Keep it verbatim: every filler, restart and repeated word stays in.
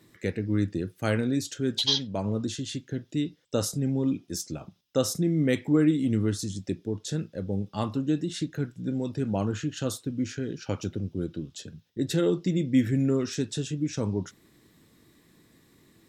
ক্যাটাগরিতে ফাইনালিস্ট হয়েছিলেন বাংলাদেশি শিক্ষার্থী তাসনিমুল ইসলাম। তাসনিম ম্যাকুয়ারি ইউনিভার্সিটিতে পড়ছেন এবং আন্তর্জাতিক শিক্ষার্থীদের মধ্যে মানসিক স্বাস্থ্য বিষয়ে সচেতন করে তুলছেন। এছাড়াও তিনি বিভিন্ন স্বেচ্ছাসেবী সংগঠন